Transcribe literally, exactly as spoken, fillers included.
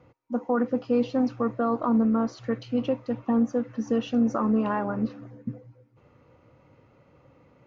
The fortifications were built on the most strategic defensive positions on the island.